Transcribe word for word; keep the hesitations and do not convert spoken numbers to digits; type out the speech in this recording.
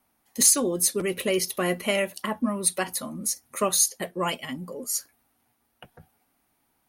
The swords were replaced by a pair of admiral's batons crossed at right angles.